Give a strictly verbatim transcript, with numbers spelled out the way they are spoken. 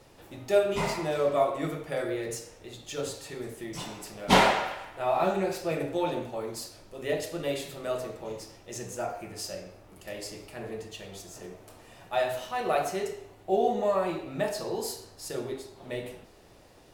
You don't need to know about the other periods, it's just two and three you need to know. Now I'm going to explain the boiling points, but the explanation for melting points is exactly the same. Okay, so you can kind of interchange the two. I have highlighted all my metals, so which make